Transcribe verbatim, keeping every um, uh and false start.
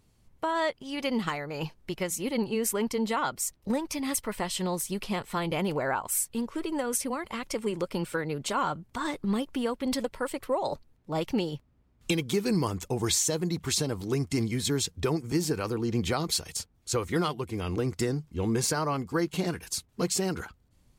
But you didn't hire me because you didn't use LinkedIn Jobs. LinkedIn has professionals you can't find anywhere else, including those who aren't actively looking for a new job, but might be open to the perfect role, like me. In a given month, over seventy percent of LinkedIn users don't visit other leading job sites. So if you're not looking on LinkedIn, you'll miss out on great candidates, like Sandra.